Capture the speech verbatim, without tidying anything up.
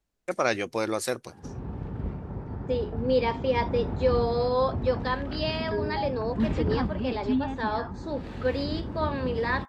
para yo poderlo hacer, pues. Sí, mira, fíjate, yo, yo cambié una Lenovo que tenía porque el año pasado sufrí con mi laptop